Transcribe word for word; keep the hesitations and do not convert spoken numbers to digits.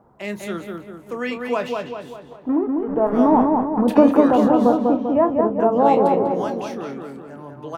Answer three questions. Давно мы только что восхищались разговаривали. One truth and a